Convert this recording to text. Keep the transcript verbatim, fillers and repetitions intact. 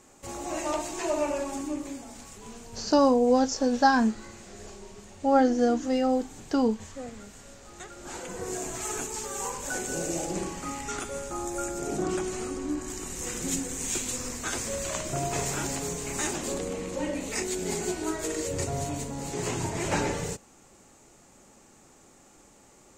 So what then? What will do?